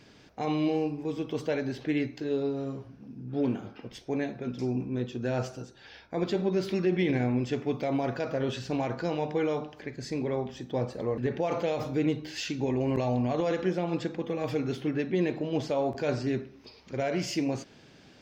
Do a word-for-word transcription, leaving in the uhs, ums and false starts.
Am văzut o stare de spirit uh, bună, pot spune, pentru meciul de astăzi. Am început destul de bine, am început, am marcat, am reușit să marcăm, apoi la, cred că singura situație a lor. De poartă a venit și golul unu la unu. A doua repriză am început-o la fel destul de bine, cu Musa, o ocazie rarisimă.